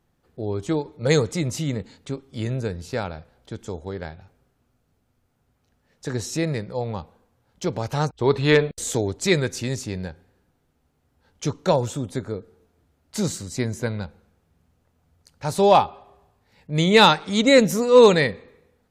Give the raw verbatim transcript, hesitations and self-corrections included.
我就没有进去呢，就隐忍下来，就走回来了。这个仙人翁啊，就把他昨天所见的情形呢，就告诉这个智死先生了。他说啊，你呀、啊、一念之恶呢，